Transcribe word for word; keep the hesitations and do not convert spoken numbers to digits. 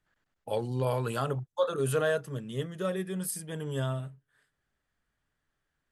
Allah Allah, yani bu kadar özel hayatıma niye müdahale ediyorsunuz siz benim ya?